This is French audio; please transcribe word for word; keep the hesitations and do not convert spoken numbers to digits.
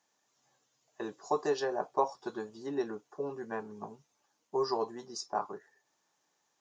Elle protégeait la porte de ville et le pont du même nom, aujourd'hui disparu.